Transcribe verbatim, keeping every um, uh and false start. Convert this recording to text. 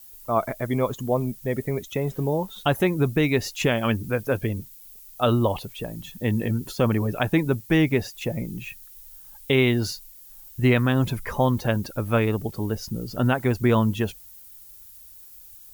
Uh, have you noticed one maybe thing that's changed the most? I think the biggest change, I mean, there, there's been a lot of change in, in so many ways. I think the biggest change is the amount of content available to listeners. And that goes beyond just